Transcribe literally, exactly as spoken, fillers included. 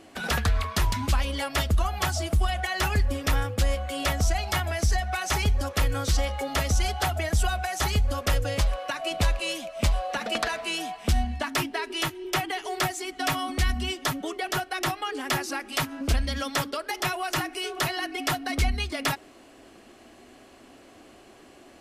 Báilame como si fuera la última vez y enséñame ese pasito que no sé, un besito bien suavecito, bebé. Taqui, taqui, taqui, taqui, taqui, taqui. Tienes un besito o un aquí, Uria explota como Nagasaki. Prende los motores Kawasaki, en la discota Jenny llega.